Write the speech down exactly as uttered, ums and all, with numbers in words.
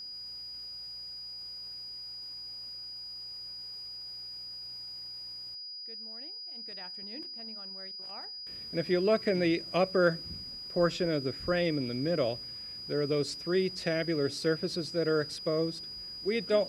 Good morning and good afternoon, depending on where you are. And if you look in the upper portion of the frame in the middle, there are those three tabular surfaces that are exposed. We don't